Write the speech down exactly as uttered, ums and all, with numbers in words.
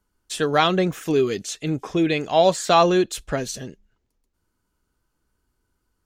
Surrounding fluids, including all solutes present.